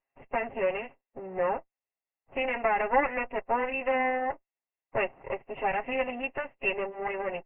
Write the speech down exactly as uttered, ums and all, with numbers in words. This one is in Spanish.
canciones, no. Sin embargo, lo que he podido pues escuchar así de lejitos tiene muy bonito.